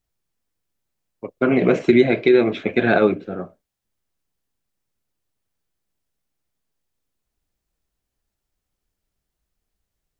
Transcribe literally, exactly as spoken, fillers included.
فكرني بس بيها كده، مش فاكرها قوي بصراحة.